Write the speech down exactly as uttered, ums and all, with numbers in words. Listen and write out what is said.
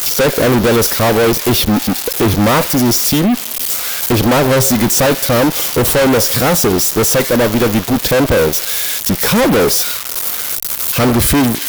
Respekt an die Dallas Cowboys. Ich, ich mag dieses Team. Ich mag, was sie gezeigt haben. Und vor allem das Krasse ist, das zeigt aber wieder, wie gut Tampa ist. Die Cowboys haben gefühlt